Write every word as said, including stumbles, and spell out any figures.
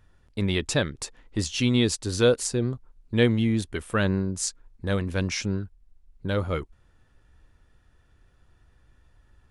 In the attempt, his genius deserts him, no muse befriends, no invention, no hope.